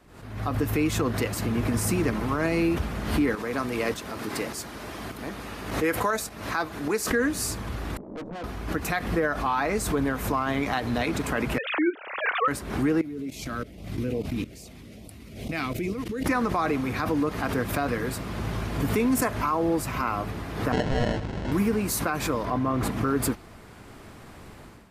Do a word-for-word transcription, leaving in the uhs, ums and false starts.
of the facial disc, and you can see them right here, right on the edge of the disc. Okay? They of course have whiskers that protect their eyes when they're flying at night to try to catch really, really sharp little beaks. Now, if we work down the body and we have a look at their feathers, the things that owls have that are really special amongst birds of